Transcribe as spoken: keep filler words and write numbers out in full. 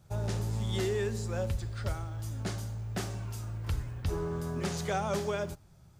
Years left to cry. New sky wet.